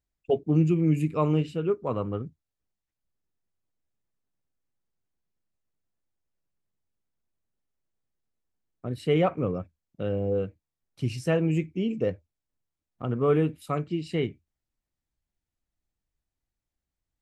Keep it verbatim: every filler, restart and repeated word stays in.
Toplumcu bir müzik anlayışları yok mu adamların? Hani şey yapmıyorlar. Ee, kişisel müzik değil de hani böyle sanki şey